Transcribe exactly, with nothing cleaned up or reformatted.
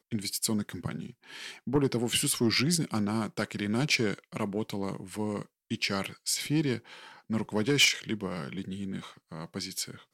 инвестиционной компании. Более того, всю свою жизнь она так или иначе работала в эйч ар-сфере на руководящих либо линейных а, позициях.